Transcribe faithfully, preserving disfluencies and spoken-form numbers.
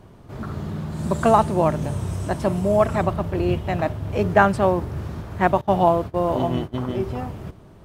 beklat worden. Dat ze moord hebben gepleegd en dat ik dan zou hebben geholpen om, mm-hmm. weet je.